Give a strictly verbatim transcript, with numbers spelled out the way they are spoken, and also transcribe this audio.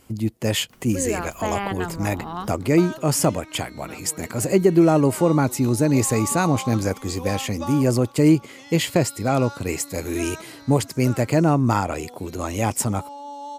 együttes tíz éve alakult meg. Tagjai a szabadságban hisznek. Az egyedülálló formáció zenészei számos nemzetközi verseny díjazottjai és fesztiválok résztvevői. Most pénteken a Márai Kútban játszanak.